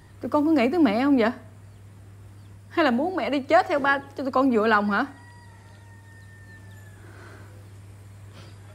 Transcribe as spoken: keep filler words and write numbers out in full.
Tụi con có nghĩ tới mẹ không vậy? Hay là muốn mẹ đi chết theo ba cho tụi con vừa lòng hả?